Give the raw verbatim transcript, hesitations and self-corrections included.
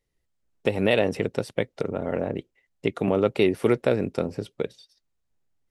te genera en cierto aspecto, la verdad. Y, y como es lo que disfrutas, entonces, pues.